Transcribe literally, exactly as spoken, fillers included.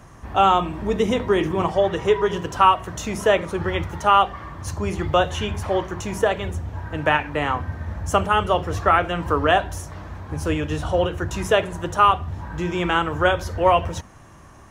Um, with the hip bridge, we want to hold the hip bridge at the top for two seconds. We bring it to the top, squeeze your butt cheeks, hold for two seconds, and back down. Sometimes I'll prescribe them for reps, and so you'll just hold it for two seconds at the top, do the amount of reps, or I'll prescribe